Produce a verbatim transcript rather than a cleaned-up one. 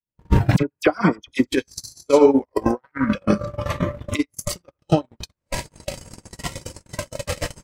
The damage is just so random. It's to the point.